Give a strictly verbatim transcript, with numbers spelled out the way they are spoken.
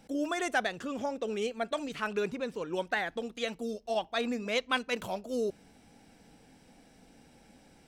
กูไม่ได้จะแบ่งครึ่งห้องตรงนี้มันต้องมีทางเดินที่เป็นส่วนรวมแต่ตรงเตียงกูออกไปหนึ่งเมตรมันเป็นของกู